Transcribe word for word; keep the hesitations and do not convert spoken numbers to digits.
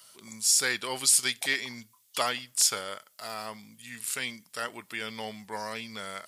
and said, obviously getting data, um, you think that would be a non-brainer.